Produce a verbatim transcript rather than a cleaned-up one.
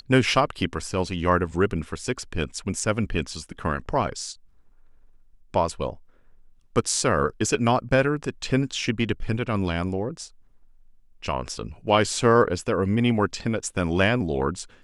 No shopkeeper sells a yard of ribbon for sixpence when sevenpence is the current price. Boswell. But, sir, is it not better that tenants should be dependent on landlords? Johnson. Why, sir, as there are many more tenants than landlords,